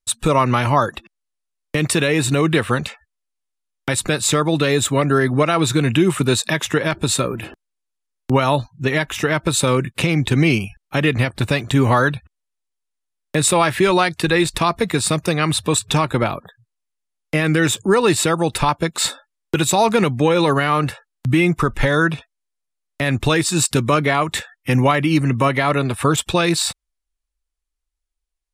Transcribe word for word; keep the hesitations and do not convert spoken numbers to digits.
put on my heart. And today is no different. I spent several days wondering what I was going to do for this extra episode. Well, the extra episode came to me. I didn't have to think too hard. And so I feel like today's topic is something I'm supposed to talk about. And there's really several topics, but it's all going to boil around being prepared and places to bug out and why to even bug out in the first place.